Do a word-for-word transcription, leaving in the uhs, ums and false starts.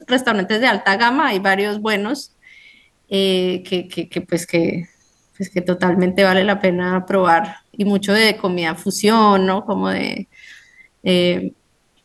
restaurantes de alta gama, hay varios buenos eh, que, que, que, pues que, pues que totalmente vale la pena probar y mucho de comida fusión, ¿no? Como de, eh,